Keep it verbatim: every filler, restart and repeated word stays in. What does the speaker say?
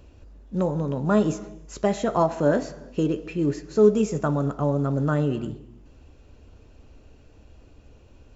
No, no, no. Mine is special offers, headache pills. So this is number our number nine already.